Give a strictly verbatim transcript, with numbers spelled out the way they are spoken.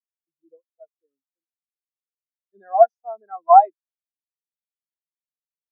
because we don't trust their intentions. And there are some in our life